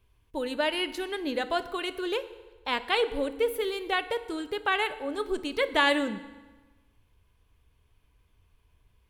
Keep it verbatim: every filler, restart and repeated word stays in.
পরিবারের জন্য নিরাপদ করে তুলে একাই ভর্তি সিলিন্ডারটা তুলতে পারার অনুভূতিটা দারুণ।